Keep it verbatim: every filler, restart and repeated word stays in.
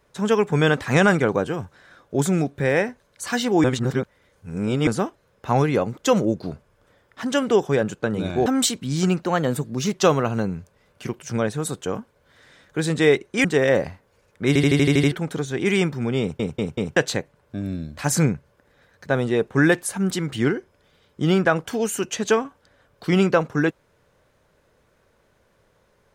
성적을 보면은 당연한 결과죠. 오 승 무패에 사십오 이니면서 방어율이 영 점 오구. 한 점도 거의 안 줬다는 얘기고 네. 삼십이 이닝 동안 연속 무실점을 하는 기록도 중간에 세웠었죠. 그래서 이제 일제 메이저리그 통틀어서 일 위인 부문이 자책, 음. 다승, 그다음에 이제 볼넷 삼진 비율, 이닝당 투구수 최저, 구 이닝당 볼넷